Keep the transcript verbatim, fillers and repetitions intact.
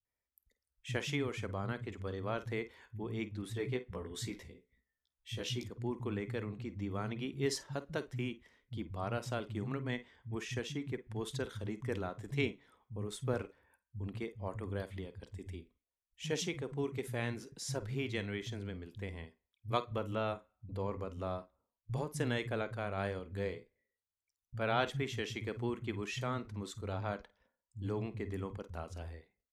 ششی اور شبانہ کے جو پریوار تھے وہ ایک دوسرے کے پڑوسی تھے۔ ششی کپور کو لے کر ان کی دیوانگی اس حد تک تھی کہ بارہ سال کی عمر میں وہ ششی کے پوسٹر خرید کر لاتی تھی اور اس پر ان کے آٹوگراف لیا کرتی تھی۔ ششی کپور کے فینز سبھی جنریشنز میں ملتے ہیں۔ وقت بدلا، دور بدلا، بہت سے نئے کلاکار آئے اور گئے، پر آج بھی ششی کپور کی وہ شانت مسکراہٹ لوگوں کے دلوں پر تازہ ہے۔